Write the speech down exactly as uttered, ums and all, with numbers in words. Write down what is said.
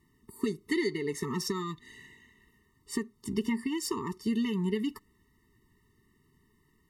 skiter i det liksom. Alltså, så att det kanske är så att ju längre vi